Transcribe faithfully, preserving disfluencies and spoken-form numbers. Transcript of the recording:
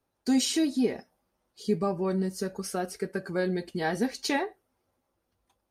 — То й що є? Хіба вольниця косацька так вельми князя хче?